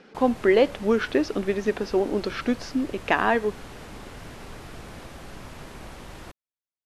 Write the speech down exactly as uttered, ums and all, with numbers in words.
komplett wurscht ist und wir diese Person unterstützen, egal wo